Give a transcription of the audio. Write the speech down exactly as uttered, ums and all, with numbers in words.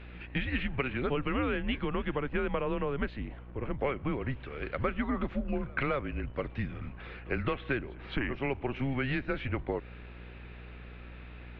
Es, es impresionante. O el primero de Nico, ¿no? Que parecía de Maradona o de Messi, por ejemplo. Oh, muy bonito, ¿eh? Además, yo creo que fue un gol clave en el partido, el, el dos cero. Sí. No solo por su belleza, sino por...